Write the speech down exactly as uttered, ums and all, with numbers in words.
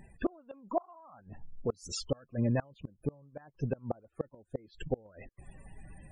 Two of them gone, was the startling announcement thrown back to them by the freckle-faced boy.